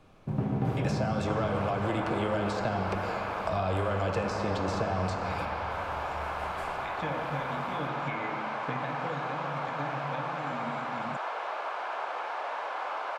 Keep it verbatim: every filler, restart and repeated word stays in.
The sound as your own, like really put your own stamp, uh, your own identity into the sound.